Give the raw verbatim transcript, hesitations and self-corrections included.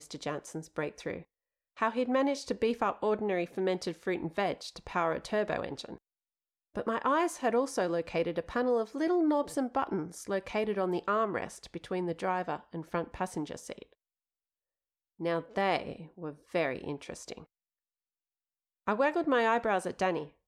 to Janssen's breakthrough, how he'd managed to beef up ordinary fermented fruit and veg to power a turbo engine. But my eyes had also located a panel of little knobs and buttons located on the armrest between the driver and front passenger seat. Now they were very interesting. I waggled my eyebrows at Danny,